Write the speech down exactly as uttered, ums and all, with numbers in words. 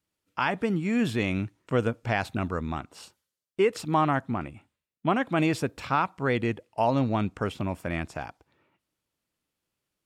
I've been using for the past number of months. It's Monarch Money. Monarch Money is the top-rated all-in-one personal finance app.